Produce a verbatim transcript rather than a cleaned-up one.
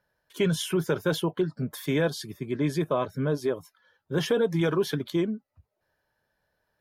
Kki nessuter tasuqilt n tefyar seg teglizit ɣer tmaziɣt, d acu ara d-yerr uselkim?